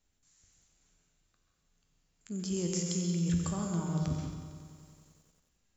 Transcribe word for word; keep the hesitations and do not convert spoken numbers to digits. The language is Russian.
детский мир канал